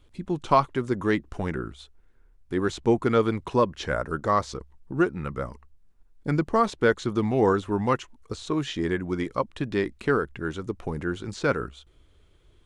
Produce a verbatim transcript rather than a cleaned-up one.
People talked of the great pointers. They were spoken of in club chat or gossip, written about. And the prospects of the moors were much associated with the up-to-date characters of the pointers and setters.